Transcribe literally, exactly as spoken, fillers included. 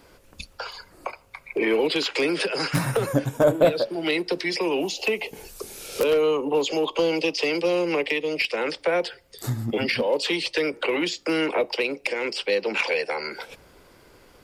Ja, das klingt im ersten Moment ein bisschen lustig. Äh, was macht man im Dezember? Man geht ins Standbad und schaut sich den größten Adventkranz weit und breit an.